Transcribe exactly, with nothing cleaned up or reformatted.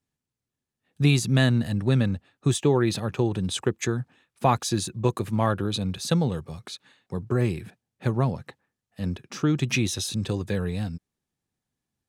These men and women, whose stories are told in Scripture, Fox's Book of Martyrs and similar books, were brave, heroic, and true to Jesus until the very end.